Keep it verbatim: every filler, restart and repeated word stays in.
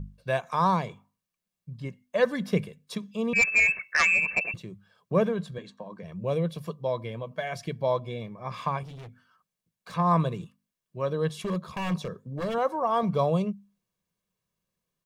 that I get every ticket to any to, whether it's a baseball game, whether it's a football game, a basketball game, a hockey game, comedy, whether it's to a concert, wherever I'm going,